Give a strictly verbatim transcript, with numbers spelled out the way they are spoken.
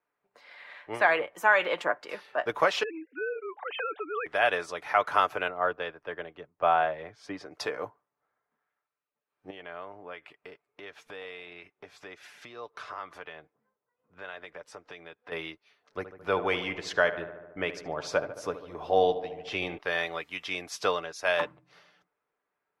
Mm. Sorry, to, sorry to interrupt you. But the question, the question on something like that is like, how confident are they that they're going to get by season two? You know, like if they if they feel confident, then I think that's something that they like, like the way you described it makes more sense. Like you hold the Eugene thing, like Eugene's still in his head.